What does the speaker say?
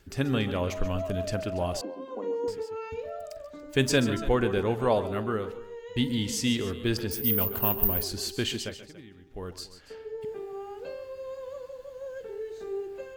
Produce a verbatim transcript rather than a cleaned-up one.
ten million dollars per month in attempted losses. FinCEN reported that overall the number of B E C or business email compromise suspicious activity reports